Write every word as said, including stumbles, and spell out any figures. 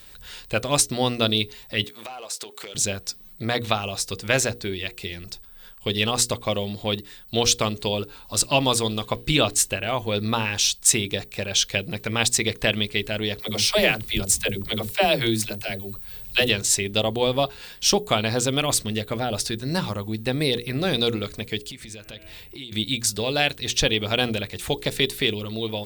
Tehát azt mondani egy választókörzet megválasztott vezetőjeként, hogy én azt akarom, hogy mostantól az Amazonnak a piactere, ahol más cégek kereskednek, tehát más cégek termékeit árulják meg, a saját piacterük, meg a felhőüzletáguk legyen szétdarabolva, sokkal nehezebb, mert azt mondják a választói, de ne haragudj, de miért? Én nagyon örülök neki, hogy kifizetek évi x dollárt, és cserébe, ha rendelek egy fogkefét, fél óra múlva